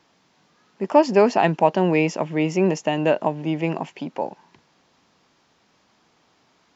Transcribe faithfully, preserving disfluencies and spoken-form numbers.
because those are important ways of raising the standard of living of people